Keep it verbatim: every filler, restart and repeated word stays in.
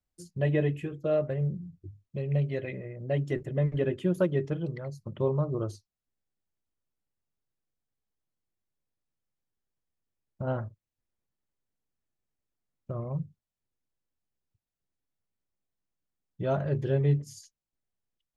Ne gerekiyorsa benim benim ne gere ne getirmem gerekiyorsa getiririm ya. Sıkıntı olmaz burası. Ha, tamam. Ya Edremit